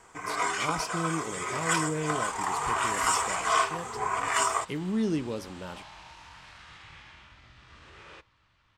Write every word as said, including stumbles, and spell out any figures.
lost him in an alleyway while he was picking up his dad's shit. It really was a magical